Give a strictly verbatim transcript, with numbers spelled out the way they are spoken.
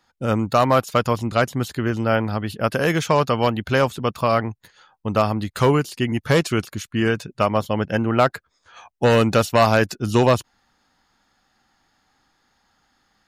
Ähm, damals, zweitausenddreizehn müsste es gewesen sein, habe ich R T L geschaut, da wurden die Playoffs übertragen und da haben die Colts gegen die Patriots gespielt, damals noch mit Andrew Luck und das war halt sowas